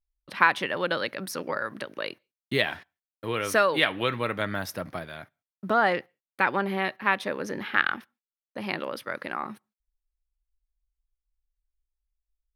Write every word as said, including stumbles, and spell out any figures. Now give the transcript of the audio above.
hatchet. It would have like absorbed like. Yeah, it would have. So yeah, wood would have been messed up by that. But that one ha- hatchet was in half. The handle was broken off.